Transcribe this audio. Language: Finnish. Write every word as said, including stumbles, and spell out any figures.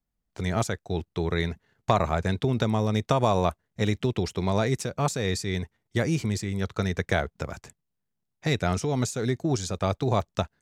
asekulttuuriin parhaiten tuntemallani tavalla, eli tutustumalla itse aseisiin ja ihmisiin, jotka niitä käyttävät. Heitä on Suomessa yli kuusisataatuhatta